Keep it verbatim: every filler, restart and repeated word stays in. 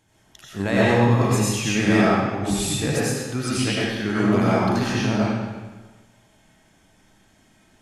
L'aéroport est situé à au sud-est d'Osijek, le long de la route régionale.